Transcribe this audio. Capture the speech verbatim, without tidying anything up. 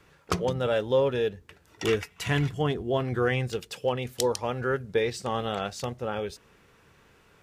one that I loaded with ten point one grains of twenty-four hundred based on uh, something I was